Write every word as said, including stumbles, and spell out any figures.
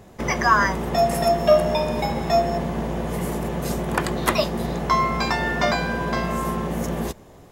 Pentagon.